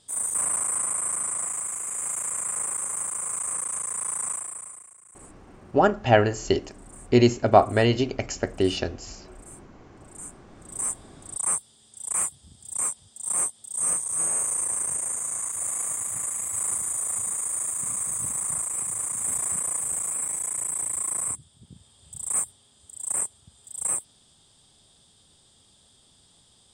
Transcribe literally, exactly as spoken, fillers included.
One parent said, "It is about managing expectations."